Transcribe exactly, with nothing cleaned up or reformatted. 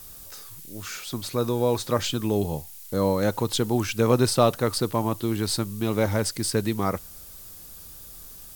už jsem sledoval strašně dlouho. Jo, jako třeba už v devadesátkách se pamatuju, že jsem měl VHSky s Eddie Murphy.